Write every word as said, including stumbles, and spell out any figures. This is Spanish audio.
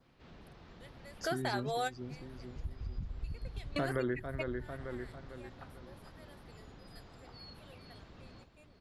Con Sí, sí, sabor. sí, sí, sí. Fíjate que a mí no se Ándale, me ándale, hace ándale, nada. ándale, Y a mi ándale. esposo es de las que les gusta, o sea, que le gusta la pene, que